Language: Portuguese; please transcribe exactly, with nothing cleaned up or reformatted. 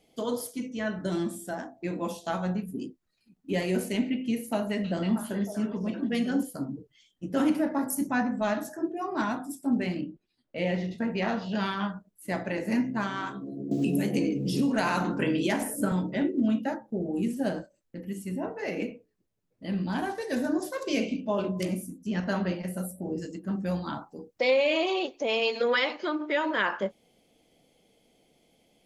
todos que tinha dança, eu gostava de ver. E aí eu sempre quis fazer dança, me sinto muito bem dançando. Então a gente vai participar de vários campeonatos também. É, a gente vai viajar, se apresentar, e vai ter jurado, premiação, é muita coisa, você precisa ver. É maravilhoso. Eu não sabia que polidense tinha também essas coisas de campeonato. Tem, tem, não é campeonato, é